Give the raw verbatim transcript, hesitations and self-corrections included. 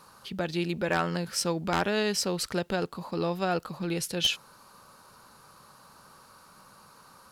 bardziej liberalnych są bary, są sklepy alkoholowe, alkohol jest też